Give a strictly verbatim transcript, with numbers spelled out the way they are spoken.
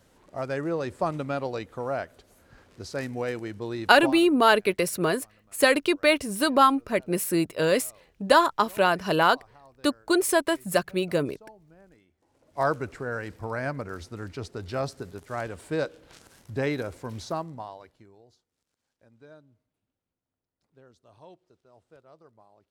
عربی مارکیٹس منٛز سڑکہِ پٮ۪ٹھ زٕ بم پھٹنہٕ سۭتۍ ٲسۍ داہ افراد ہلاک تہٕ کُنسَتتھ زخمی گٔمٕتۍ۔